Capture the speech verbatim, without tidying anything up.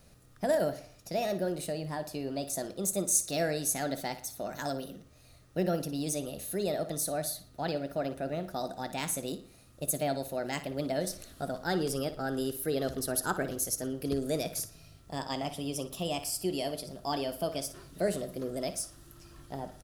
Hello! Today I'm going to show you how to make some instant scary sound effects for Halloween. We're going to be using a free and open source audio recording program called Audacity. It's available for Mac and Windows, although I'm using it on the free and open source operating system G N U Linux. Uh, I'm actually using K X Studio, which is an audio-focused version of G N U Linux. Uh,